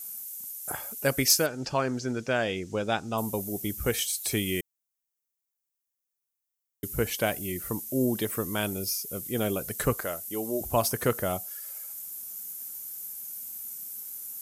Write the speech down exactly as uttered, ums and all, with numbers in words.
there'll be certain times in the day where that number will be pushed to you, pushed at you from all different manners of, you know, like the cooker. You'll walk past the cooker